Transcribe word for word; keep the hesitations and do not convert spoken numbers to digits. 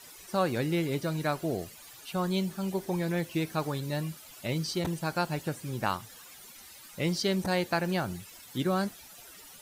열릴 예정이라고 현인 한국 공연을 기획하고 있는 엔씨엠사가 밝혔습니다. 엔씨엠사에 따르면 이러한